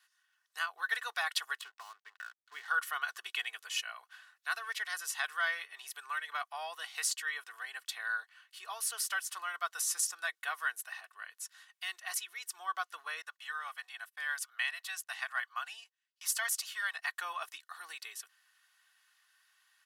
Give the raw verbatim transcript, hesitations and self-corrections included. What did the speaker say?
Now, we're going to go back to Richard Bonsinger, who we heard from at the beginning of the show. Now that Richard has his head right, and he's been learning about all the history of the Reign of Terror, he also starts to learn about the system that governs the Headrights. And as he reads more about the way the Bureau of Indian Affairs manages the Headright money, he starts to hear an echo of the early days of